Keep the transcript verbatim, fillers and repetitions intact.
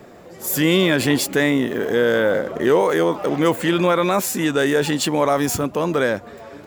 Sim, a gente tem... É, eu, eu, o meu filho não era nascido, aí a gente morava em Santo André.